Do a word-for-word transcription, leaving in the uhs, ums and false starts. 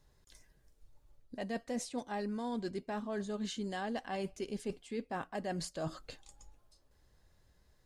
L'adaptation allemande des paroles originales a été effectuée par Adam Storck.